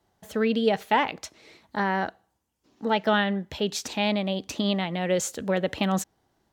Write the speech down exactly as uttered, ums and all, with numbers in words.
three D effect. Uh, like on page ten and eighteen, I noticed where the panels